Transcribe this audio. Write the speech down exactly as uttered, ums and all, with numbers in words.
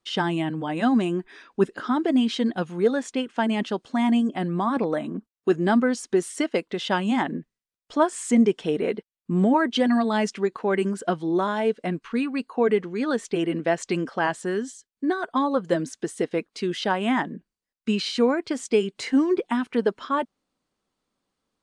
Cheyenne, Wyoming, with combination of real estate financial planning and modeling with numbers specific to Cheyenne, plus syndicated, more generalized recordings of live and pre-recorded real estate investing classes, not all of them specific to Cheyenne. Be sure to stay tuned after the pod.